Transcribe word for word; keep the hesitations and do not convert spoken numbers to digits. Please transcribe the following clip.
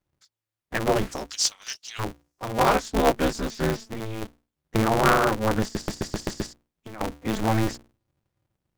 and really focus on it. You know, a lot of small businesses, the the owner or the you know is running